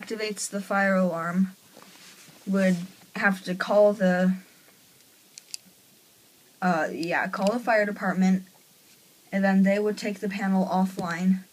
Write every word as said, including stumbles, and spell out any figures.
activates the fire alarm would have to call the uh yeah call the fire department, and then they would take the panel offline